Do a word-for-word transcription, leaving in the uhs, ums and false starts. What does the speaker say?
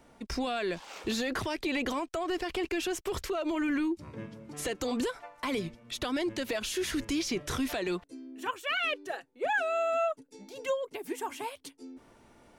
Poil, je crois qu'il est grand temps de faire quelque chose pour toi, mon loulou. Ça tombe bien. Allez, je t'emmène te faire chouchouter chez Truffalo. Georgette! Youhou! Dis donc, t'as vu Georgette?